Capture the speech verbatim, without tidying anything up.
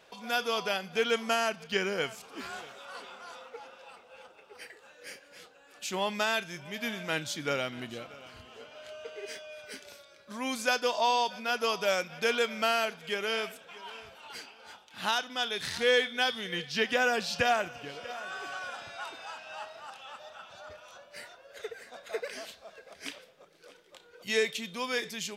ندادن، دل مرد گرفت. شما مردید میدونید من چی دارم میگم. روز زد و آب ندادن، دل مرد گرفت. هر مل خیر نبینی جگرش درد گرفت. یکی دو بیتشو